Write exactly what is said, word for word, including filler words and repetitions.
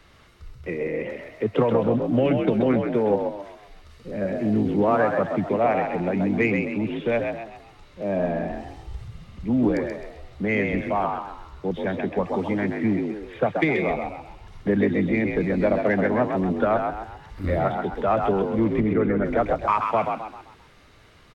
e, e trovo molto molto eh, inusuale e particolare che la Juventus eh, due mesi fa, forse anche qualcosina in più, sapeva delle esigenze di andare a prendere una punta e ha aspettato gli ultimi giorni del mercato, ha fatto